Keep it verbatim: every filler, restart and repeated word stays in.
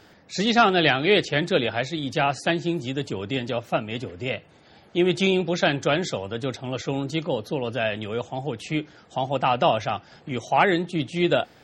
实际上呢，两个月前这里还是一家三星级的酒店，叫泛美酒店。因为经营不善，转手的就成了收容机构，坐落在纽约皇后区皇后大道上，与华人聚居的